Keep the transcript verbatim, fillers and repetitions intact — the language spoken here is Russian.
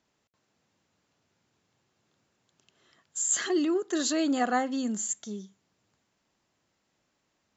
салют женя ровинский